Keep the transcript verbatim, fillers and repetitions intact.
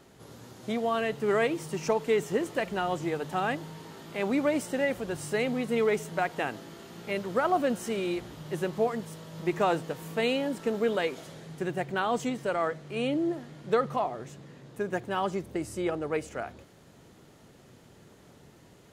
He wanted to race to showcase his technology at the time, and we race today for the same reason he raced back then. And relevancy is important because the fans can relate to the technologies that are in their cars to the technologies that they see on the racetrack.